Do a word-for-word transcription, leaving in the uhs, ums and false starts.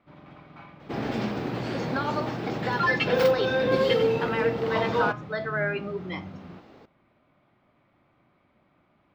His novels established a place in the American Renaissance literary movement.